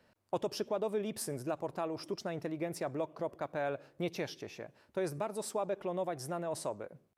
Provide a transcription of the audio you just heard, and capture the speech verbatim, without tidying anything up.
Oto przykładowy lip-sync dla portalu sztuczna inteligencja blog kropka p l. Nie cieszcie się. To jest bardzo słabe klonować znane osoby.